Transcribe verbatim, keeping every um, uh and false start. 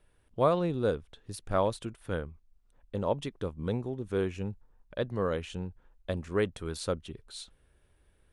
While he lived, his power stood firm, an object of mingled aversion, admiration, and dread to his subjects.